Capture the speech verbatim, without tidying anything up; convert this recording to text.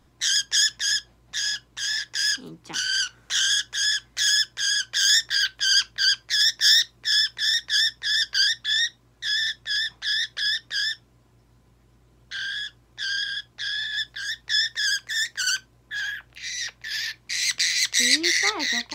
진짜. 진짜 저거.